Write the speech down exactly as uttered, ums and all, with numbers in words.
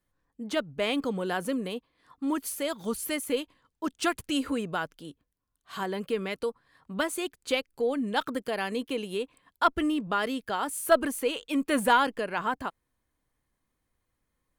جب بینک ملازم نے مجھ سے غصے سے اچٹتی ہوئی بات کی حالانکہ میں تو بس ایک چیک کو نقد کرانے کے لیے اپنی باری کا صبر سے انتظار کر رہا تھا۔